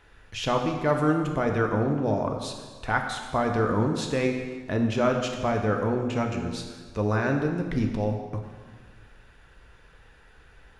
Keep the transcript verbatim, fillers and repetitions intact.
shall be governed by their own laws, taxed by their own state, and judged by their own judges, the land and the people.